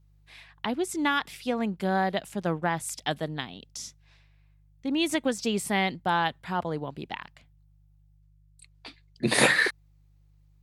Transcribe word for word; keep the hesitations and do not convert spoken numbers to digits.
I was not feeling good for the rest of the night. The music was decent, but probably won't be back.